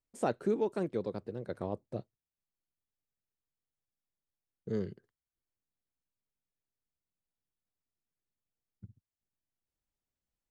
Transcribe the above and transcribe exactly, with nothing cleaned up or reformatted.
さあ、空母環境とかってなんか変わった？うん。